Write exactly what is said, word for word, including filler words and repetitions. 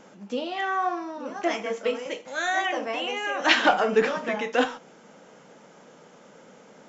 Damn, you know, that's like the basic always, one. That's the very Damn. basic one. I'm the complicator.